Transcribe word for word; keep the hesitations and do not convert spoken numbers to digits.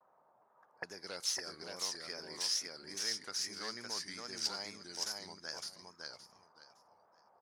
Ed è grazie a loro che Alessi diventa sinonimo di design postmoderno.